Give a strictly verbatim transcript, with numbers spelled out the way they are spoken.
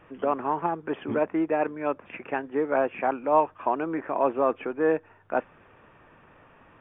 زنها هم به صورتی در میاد شکنجه و شلاق. خانمی که آزاد شده